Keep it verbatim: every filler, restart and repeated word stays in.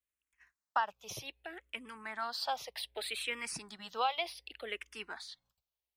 Participa en numerosas exposiciones individuales y colectivas.